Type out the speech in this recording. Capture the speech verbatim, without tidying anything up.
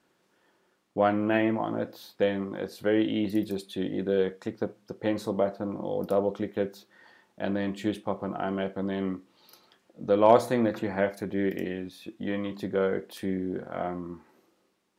one name on it, then it's very easy just to either click the, the pencil button or double click it and then choose pop on I map. And then the last thing that you have to do is you need to go to um,